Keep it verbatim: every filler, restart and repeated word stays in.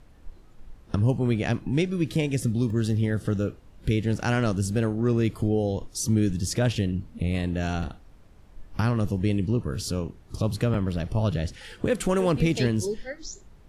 I'm hoping we get, maybe we can get some bloopers in here for the patrons. I don't know. This has been a really cool, smooth discussion, and uh, I don't know if there'll be any bloopers. So, Club Scum members, I apologize. We have twenty-one patrons. Bloopers?